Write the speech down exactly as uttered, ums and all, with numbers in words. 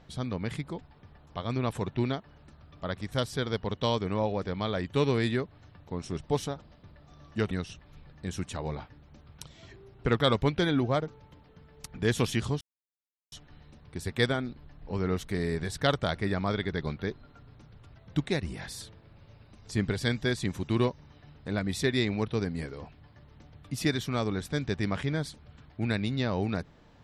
pasando México, pagando una fortuna para quizás ser deportado de nuevo a Guatemala, y todo ello con su esposa y otros niños en su chabola. Pero claro, ponte en el lugar de esos hijos que se quedan o de los que descarta aquella madre que te conté. ¿Tú qué harías? Sin presente, sin futuro, en la miseria y muerto de miedo. ¿Y si eres un adolescente, te imaginas una niña o una